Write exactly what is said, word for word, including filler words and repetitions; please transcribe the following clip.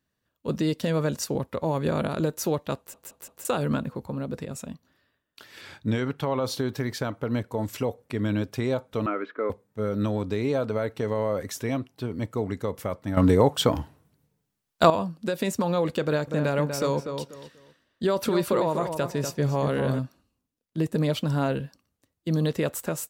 Och det kan ju vara väldigt svårt att avgöra, eller svårt att säga hur människor kommer att bete sig. Nu talas det ju till exempel mycket om flockimmunitet och när vi ska uppnå det. Det verkar vara extremt mycket olika uppfattningar om det också. Ja, det finns många olika beräkningar där också. Och jag tror vi får avvakta tills vi har lite mer såna här immunitetstest